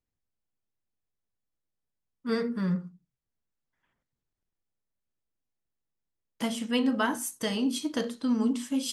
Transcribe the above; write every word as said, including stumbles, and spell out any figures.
Uh-uh. Tá chovendo bastante, tá tudo muito